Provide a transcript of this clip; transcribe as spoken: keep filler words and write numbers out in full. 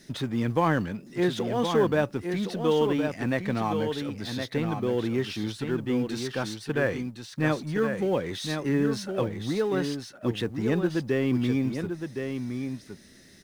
to the environment is also about the feasibility and economics of the sustainability issues that are being discussed today. Now, your voice is a realist, which at the end of the day means that